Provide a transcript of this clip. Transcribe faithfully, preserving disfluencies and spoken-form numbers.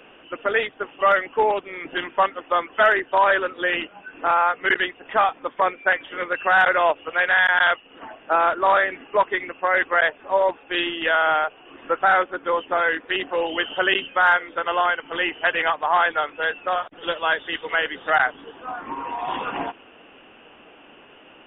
The police have thrown cordons in front of them very violently, uh, moving to cut the front section of the crowd off, and they now have uh, lines blocking the progress of the uh, the thousand or so people with police vans and a line of police heading up behind them, so it starts to look like people may be trapped.